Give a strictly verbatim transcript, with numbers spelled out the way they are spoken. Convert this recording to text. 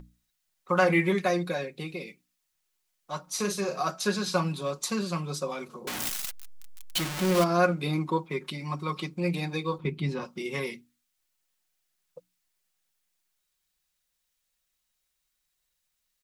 थोड़ा riddle type का है, ठीक है। अच्छे से अच्छे से समझो, अच्छे से समझो सवाल को। कितनी बार गेंद को फेंकी, मतलब कितनी गेंदे को फेंकी जाती है?